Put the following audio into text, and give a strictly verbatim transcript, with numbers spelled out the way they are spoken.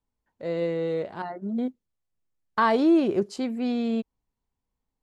Eh, aí aí eu tive